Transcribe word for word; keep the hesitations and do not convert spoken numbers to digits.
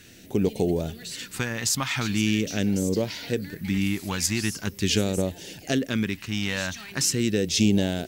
بكل قوة. فاسمحوا لي أن نرحب بوزيرة التجارة الأمريكية السيدة جينا